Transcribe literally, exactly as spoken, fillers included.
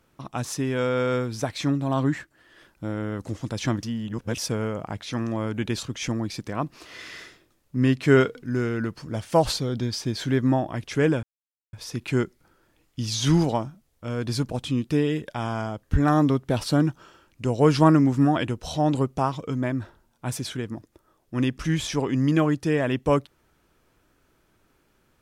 à ces euh, actions dans la rue, euh, confrontation avec les euh, actions euh, de destruction, et cetera. Mais que le, le, la force de ces soulèvements actuels, c'est qu'ils ouvrent euh, des opportunités à plein d'autres personnes de rejoindre le mouvement et de prendre part eux-mêmes à ces soulèvements. On n'est plus sur une minorité à l'époque